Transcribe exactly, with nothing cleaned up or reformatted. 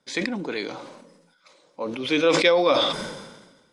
इसे गर्म करेगा और दूसरी तरफ क्या होगा,